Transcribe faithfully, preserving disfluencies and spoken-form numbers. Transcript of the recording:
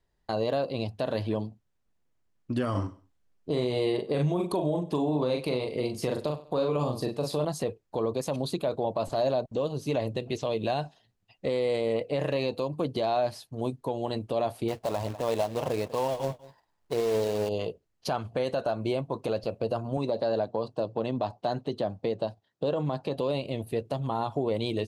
ganadera en esta región. Ya. Eh, es muy común tú ves que en ciertos pueblos o en ciertas zonas se coloca esa música como pasada de las doce, así la gente empieza a bailar. Eh, el reggaetón pues ya es muy común en todas las fiestas, la gente bailando reggaetón. Eh, champeta también, porque la champeta es muy de acá de la costa, ponen bastante champeta, pero más que todo en, en fiestas más juveniles.